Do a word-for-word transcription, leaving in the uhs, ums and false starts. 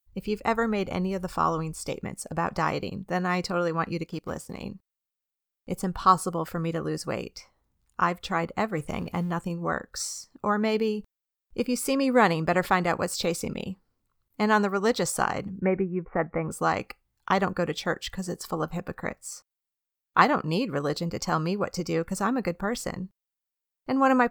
If you've ever made any of the following statements about dieting, then I totally want you to keep listening. It's impossible for me to lose weight. I've tried everything and nothing works. Or maybe, if you see me running, better find out what's chasing me. And on the religious side, maybe you've said things like, I don't go to church because it's full of hypocrites. I don't need religion to tell me what to do because I'm a good person. And one of my